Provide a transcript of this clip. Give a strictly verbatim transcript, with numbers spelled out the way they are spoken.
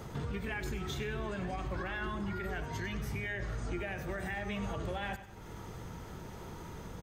You could actually chill and walk around. You could have drinks here. You guys, we're having a blast.